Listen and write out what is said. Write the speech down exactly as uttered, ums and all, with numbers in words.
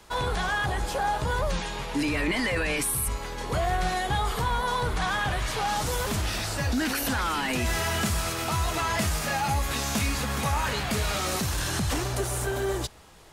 Leona Lewis. McFly.